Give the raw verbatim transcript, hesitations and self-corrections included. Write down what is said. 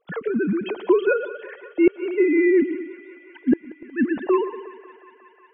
aprender muchas cosas y, y, y